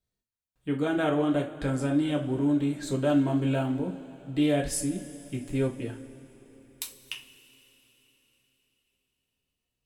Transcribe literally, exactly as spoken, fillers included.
Uganda, Rwanda, Tanzania, Burundi, Sudan Mamilambo, D R C, Ethiopia.